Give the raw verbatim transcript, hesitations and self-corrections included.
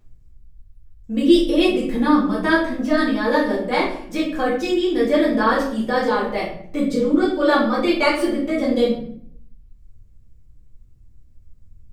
मिगी एह् दिक्खना मता खंझाने आह्‌ला लगदा ऐ जे खर्चें गी नजरअंदाज कीता जा 'रदा ऐ ते जरूरत कोला मते टैक्स दित्ते जंदे न।